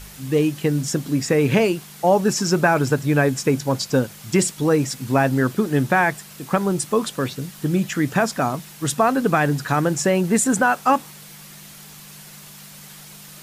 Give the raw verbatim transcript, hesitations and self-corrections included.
they can simply say, hey, all this is about is that the United States wants to displace Vladimir Putin. In fact, the Kremlin spokesperson, Dmitry Peskov, responded to Biden's comments saying this is not up